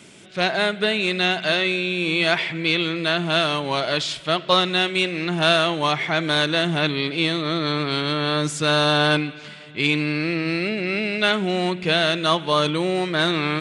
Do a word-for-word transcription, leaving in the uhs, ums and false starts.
فأبين أن يحملنها وأشفقن منها وحملها الإنسان إنه كان ظلوما